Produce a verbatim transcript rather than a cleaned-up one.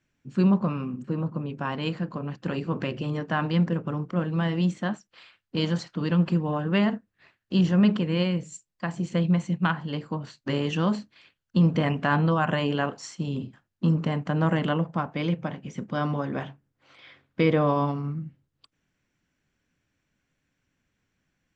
Fuimos con, fuimos con mi pareja, con nuestro hijo pequeño también, pero por un problema de visas, ellos se tuvieron que volver y yo me quedé s- casi seis meses más lejos de ellos, intentando arreglar, sí, intentando arreglar los papeles para que se puedan volver. Pero mm,